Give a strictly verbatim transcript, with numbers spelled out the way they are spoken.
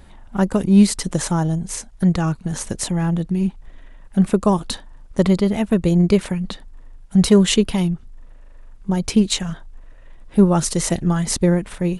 I got used to the silence and darkness that surrounded me, and forgot that it had ever been different, until she came, my teacher, who was to set my spirit free.